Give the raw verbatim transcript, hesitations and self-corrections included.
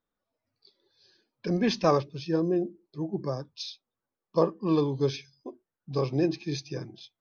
També estava especialment preocupats per l'educació dels nens cristians.